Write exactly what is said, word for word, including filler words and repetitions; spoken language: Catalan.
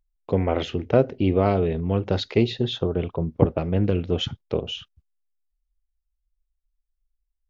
Com a resultat, hi va haver moltes queixes sobre el comportament dels dos actors.